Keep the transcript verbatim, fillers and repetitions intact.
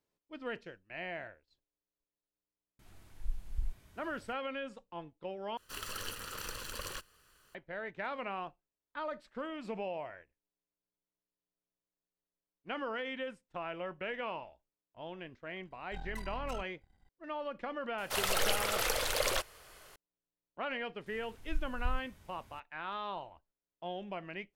with Richard Mares. Number seven is Uncle Ron. By Perry Kavanaugh, Alex Cruz aboard. Number eight is Tyler Bigelow, owned and trained by Jim Donnelly, Ronaldo Cumberbatch in the saddle. Running out the field is number nine, Papa Al, owned by Monique